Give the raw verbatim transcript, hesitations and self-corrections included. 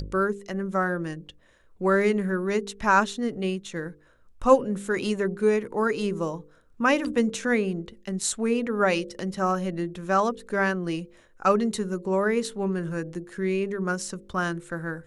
birth and environment, wherein her rich, passionate nature, potent for either good or evil, might have been trained and swayed right until it had developed grandly out into the glorious womanhood the Creator must have planned for her.